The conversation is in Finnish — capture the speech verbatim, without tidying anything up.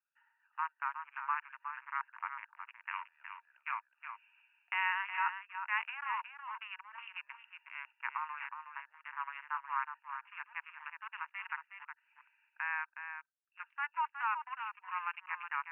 Antaa sille mahdollisuuden ratkaista teosta. Joo, joo. Ää, ja tämä ero moniin muihin ehkä alojen tai muiden alojen tapaan ja kävi mulle todella selvästi, kun ää, ää, jossain kohtaa poliisiuralla niin kävi taas